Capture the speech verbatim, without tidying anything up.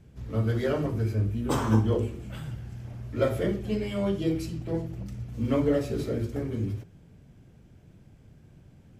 Nos debiéramos de sentir orgullosos. La F E M tiene hoy éxito no gracias a esta revista.